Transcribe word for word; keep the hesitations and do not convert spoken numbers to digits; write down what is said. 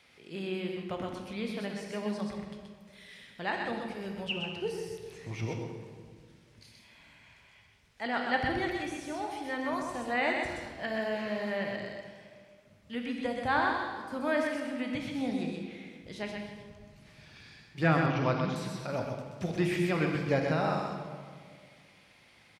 et en particulier sur la sclérose en plaques. Voilà, donc euh, bonjour à tous. Bonjour. Alors, la première question, finalement, ça va être euh, le big data, comment est-ce que vous le définiriez, Jacques? Bien, bonjour à tous. Alors, pour définir le big data,